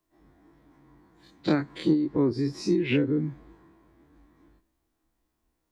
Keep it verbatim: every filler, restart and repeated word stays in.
w takiej pozycji, żebym